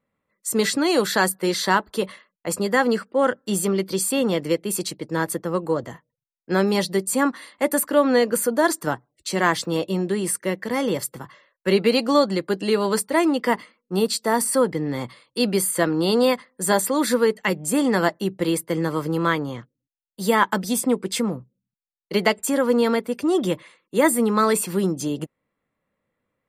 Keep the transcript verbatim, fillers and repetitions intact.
Смешные ушастые шапки, а с недавних пор и землетрясение две тысячи пятнадцатого года. Но между тем это скромное государство, вчерашнее индуистское королевство, приберегло для пытливого странника нечто особенное и, без сомнения, заслуживает отдельного и пристального внимания. Я объясню, почему. Редактированием этой книги я занималась в Индии,